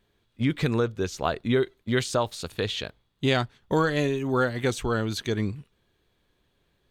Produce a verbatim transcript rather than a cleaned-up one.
you can live this life. You're you're self-sufficient. Yeah, or uh, where I guess where I was getting